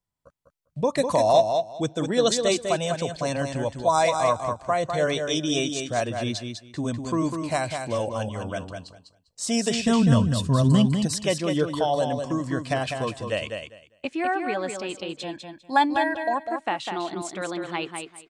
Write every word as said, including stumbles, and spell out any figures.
Book a call with the Real Estate Financial Planner to apply our proprietary eighty-eight strategies to improve cash flow on your rental. See the show notes for a link to schedule your call and improve your cash flow today. If you're a real estate agent, lender, or professional in Sterling Heights,